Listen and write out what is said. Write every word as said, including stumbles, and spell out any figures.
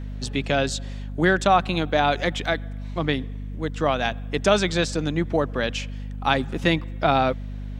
is because we're talking about, I, let me withdraw that. It does exist in the Newport Bridge. I think uh,